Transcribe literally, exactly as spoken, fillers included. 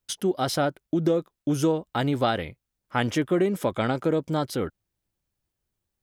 वस्तू आसात उदक, उजो आनी वारें. हांचे कडेन फकाणां करप ना चड.